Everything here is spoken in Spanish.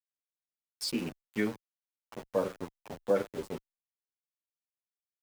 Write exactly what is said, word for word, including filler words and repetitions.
Sí, yo comparto, comparto eso.